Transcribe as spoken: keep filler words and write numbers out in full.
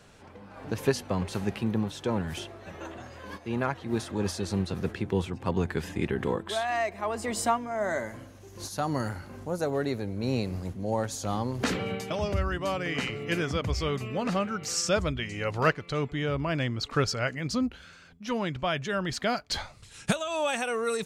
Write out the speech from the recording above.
the fist bumps of the Kingdom of Stoners, the innocuous witticisms of the People's Republic of Theater Dorks. Greg, how was your summer? Summer? What does that word even mean? Like more, some? Hello, everybody. It is episode one hundred seventy of Recotopia. My name is Chris Atkinson, joined by Jeremy Scott. Hello, I had a really